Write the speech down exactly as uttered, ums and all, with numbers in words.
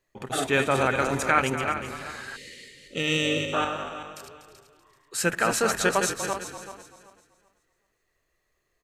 prostě ta zákaznická linka. I setkal se třeba s